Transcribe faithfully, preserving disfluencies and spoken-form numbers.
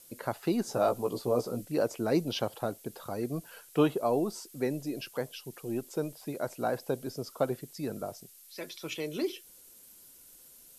Cafés haben oder sowas und die als Leidenschaft halt betreiben, durchaus, wenn sie entsprechend strukturiert sind, sich als Lifestyle-Business qualifizieren lassen. Selbstverständlich.